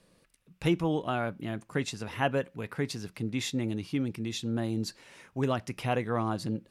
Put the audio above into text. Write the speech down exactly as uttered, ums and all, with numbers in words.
People are, you know, creatures of habit. We're creatures of conditioning, and the human condition means we like to categorize and